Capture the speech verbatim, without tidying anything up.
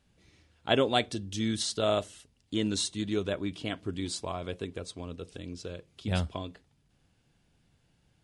I don't like to do stuff in the studio that we can't produce live. I think that's one of the things that keeps yeah. punk.